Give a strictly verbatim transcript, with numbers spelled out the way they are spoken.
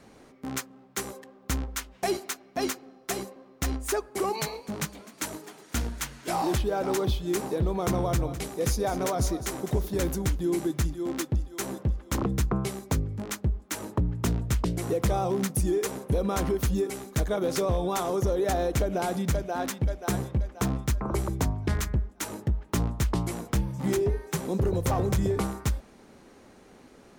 She I know what she is, they no man no one no. They say I know what she who coffee and do the obedi. They can't hunt you, they man with you. I can't be so one house or yeah, I can't add it, can't add it, can't add it, can't add it. Yeah, one promo found here.